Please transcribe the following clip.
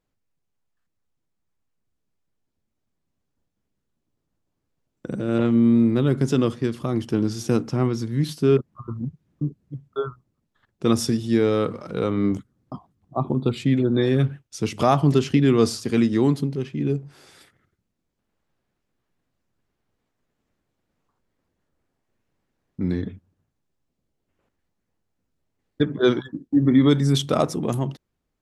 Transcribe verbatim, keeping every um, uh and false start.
Ähm, na, du kannst ja noch hier Fragen stellen. Es ist ja teilweise Wüste. Dann hast du hier ähm, Sprachunterschiede, nee. Das ist ja Sprachunterschiede, du hast Religionsunterschiede. Nee. Äh, Über, über dieses Staatsoberhaupt.